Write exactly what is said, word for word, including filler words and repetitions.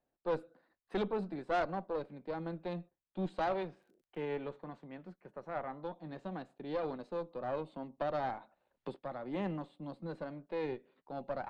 pues sí lo puedes utilizar, ¿no? Pero definitivamente tú sabes que los conocimientos que estás agarrando en esa maestría o en ese doctorado son para, pues para bien, no, no es necesariamente como para,